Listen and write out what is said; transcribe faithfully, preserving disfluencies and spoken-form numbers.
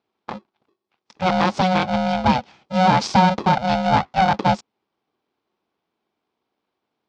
But as I am anyway, you are so important and you are irreplaceable.